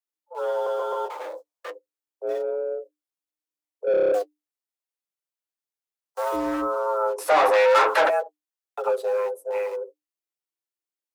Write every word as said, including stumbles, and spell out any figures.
そうね、全くかもしれないですね。